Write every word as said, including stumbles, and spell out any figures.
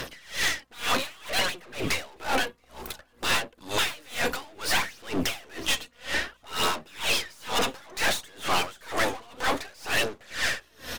Now, you don't make a big deal about it, but my vehicle was actually damaged uh, by some of the protesters when I was covering one of the protests. I didn't,